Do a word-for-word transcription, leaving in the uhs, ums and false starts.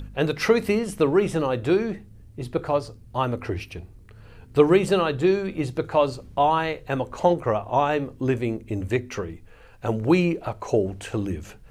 And the truth is, the reason I do is because I'm a Christian. The reason I do is because I am a conqueror. I'm living in victory, and we are called to live